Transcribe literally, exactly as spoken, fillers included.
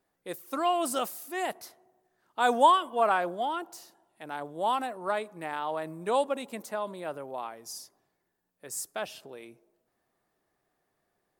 It throws a fit. I want what I want, and I want it right now, and nobody can tell me otherwise, especially